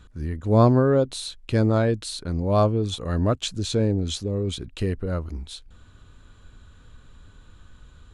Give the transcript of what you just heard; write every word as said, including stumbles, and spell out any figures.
The agglomerates, kenytes, and lavas are much the same as those at Cape Evans.